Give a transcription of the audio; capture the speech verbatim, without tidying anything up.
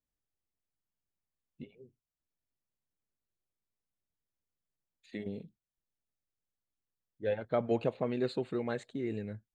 Sim, sim. E aí acabou que a família sofreu mais que ele, né?